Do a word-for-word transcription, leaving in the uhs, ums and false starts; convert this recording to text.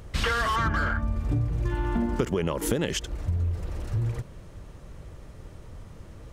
Your armor. But we're not finished.